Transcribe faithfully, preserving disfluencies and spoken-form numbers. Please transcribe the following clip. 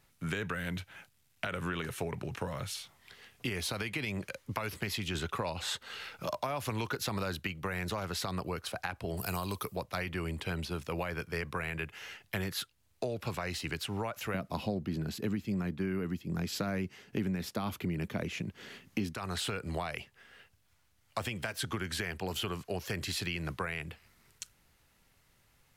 their brand at a really affordable price. Yeah, so they're getting both messages across. I often look at some of those big brands. I have a son that works for Apple, and I look at what they do in terms of the way that they're branded, and it's all pervasive. It's right throughout the whole business. Everything they do, everything they say, even their staff communication is done a certain way. I think that's a good example of sort of authenticity in the brand.